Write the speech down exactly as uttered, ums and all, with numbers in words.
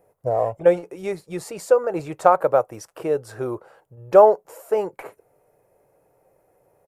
No. You know, you, you you see so many, you talk about these kids who don't think